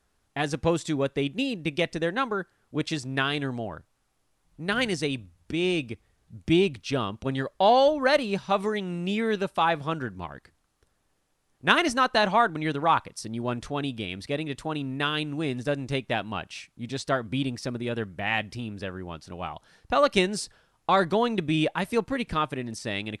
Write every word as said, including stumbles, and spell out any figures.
as opposed to what they need to get to their number, which is nine or more. Nine is a big, big jump when you're already hovering near the five hundred mark. Nine is not that hard when you're the Rockets and you won twenty games. Getting to twenty-nine wins doesn't take that much. You just start beating some of the other bad teams every once in a while. Pelicans are going to be, I feel pretty confident in saying, in a